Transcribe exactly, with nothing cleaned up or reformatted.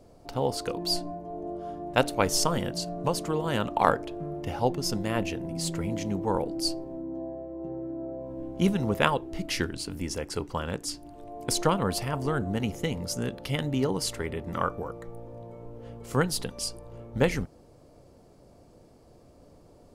telescopes. That's why science must rely on art to help us imagine these strange new worlds. Even without pictures of these exoplanets, astronomers have learned many things that can be illustrated in artwork. For instance, measurements